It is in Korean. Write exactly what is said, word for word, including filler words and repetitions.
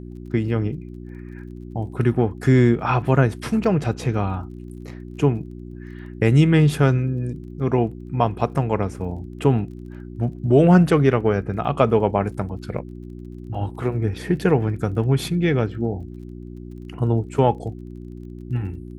그 인형이. 어, 그리고 그, 아, 뭐라 해야지, 풍경 자체가 좀 애니메이션으로만 봤던 거라서 좀 모- 몽환적이라고 해야 되나? 아까 너가 말했던 것처럼. 어, 그런 게 실제로 보니까 너무 신기해가지고, 아, 너무 좋았고. 음.